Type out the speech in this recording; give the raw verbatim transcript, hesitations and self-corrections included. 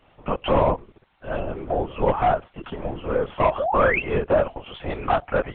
دو تا موضوع هست. یکی موضوع ساختاری در خصوص این مطلبی